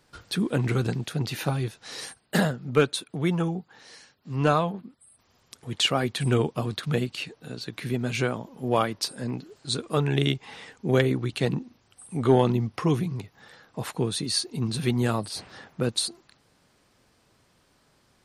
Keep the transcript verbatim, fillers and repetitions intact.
two hundred twenty-five. But we know now, we try to know how to make uh, the Cuvée Majeure white, and the only way we can go on improving, of course, is in the vineyards. But